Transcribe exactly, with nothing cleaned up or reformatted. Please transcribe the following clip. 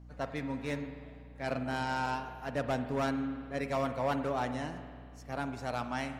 Tapi mungkin karena ada bantuan dari kawan-kawan doanya, sekarang bisa ramai.